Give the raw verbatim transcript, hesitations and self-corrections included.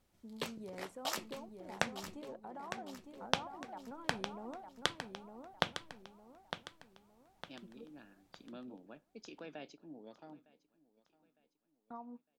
Về sớm trốn về làm gì chứ ở đó chứ ở đó gặp nó gì nữa gặp nó gì nữa. Em nghĩ là chị mơ ngủ ấy. Thế chị quay về chị có ngủ được không? Không,